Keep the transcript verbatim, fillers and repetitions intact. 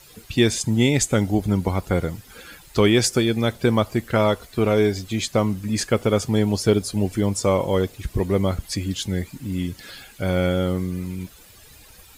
pies nie jest tam głównym bohaterem. To jest to jednak tematyka, która jest gdzieś tam bliska teraz mojemu sercu, mówiąca o jakichś problemach psychicznych i um,